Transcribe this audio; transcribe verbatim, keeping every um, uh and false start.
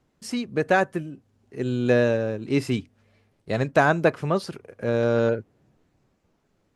سي بتاعت الاي سي. يعني انت عندك في مصر آه،